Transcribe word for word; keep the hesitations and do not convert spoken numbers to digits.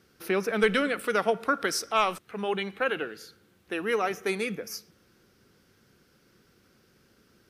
fields, and they're doing it for the whole purpose of promoting predators. They realize they need this.